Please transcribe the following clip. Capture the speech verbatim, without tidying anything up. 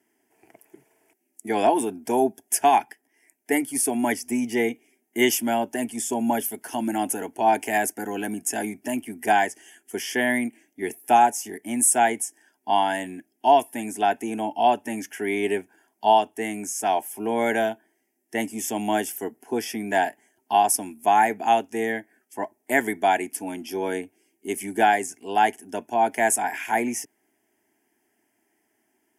Yo, that was a dope talk. Thank you so much, D J Ishmael. Thank you so much for coming onto the podcast. But let me tell you, thank you guys for sharing your thoughts, your insights on all things Latino, all things creative, all things South Florida. Thank you so much for pushing that awesome vibe out there for everybody to enjoy. If you guys liked the podcast, I highly